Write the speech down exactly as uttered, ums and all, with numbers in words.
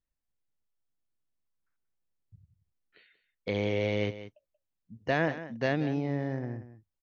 É, da, da minha,